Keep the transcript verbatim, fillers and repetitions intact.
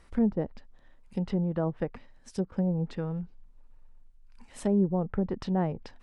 Print it, continued Elphick, still clinging to him. Say you won't print it tonight.